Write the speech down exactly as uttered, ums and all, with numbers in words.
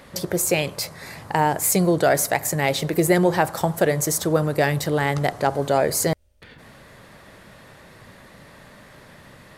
fifty percent uh, single dose vaccination, because then we'll have confidence as to when we're going to land that double dose. And